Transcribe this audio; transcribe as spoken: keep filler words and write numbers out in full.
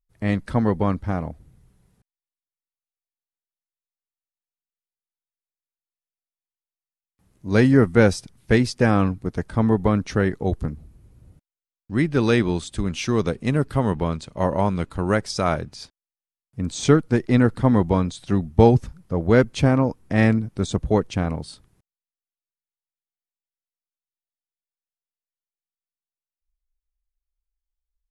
and cummerbund panel. Lay your vest face down with the cummerbund tray open. Read the labels to ensure the inner cummerbunds are on the correct sides. Insert the inner cummerbunds through both the web channel and the support channels.